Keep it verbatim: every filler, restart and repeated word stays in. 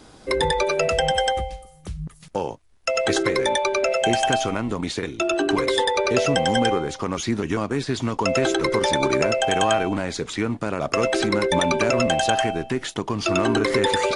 Oh. Esperen. Está sonando mi cel. Pues, es un número desconocido. Yo a veces no contesto por seguridad, pero haré una excepción para la próxima. Mandar un mensaje de texto con su nombre. Jejeje.